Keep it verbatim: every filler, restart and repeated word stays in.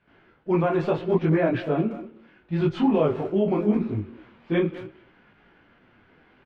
Und wann ist das Rote Meer entstanden? Diese Zuläufe oben und unten sind